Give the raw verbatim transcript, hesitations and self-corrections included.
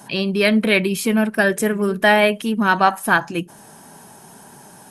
Indian tradition और culture बोलता है कि माँ बाप साथ लेके